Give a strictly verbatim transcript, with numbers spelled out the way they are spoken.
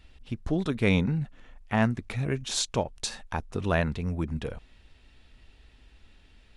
He pulled again, and the carriage stopped at the landing window.